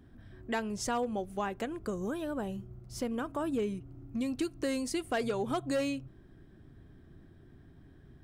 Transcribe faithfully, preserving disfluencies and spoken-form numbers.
Đằng sau một vài cánh cửa nha các bạn, xem nó có gì. Nhưng trước tiên ship phải dụ Huggy.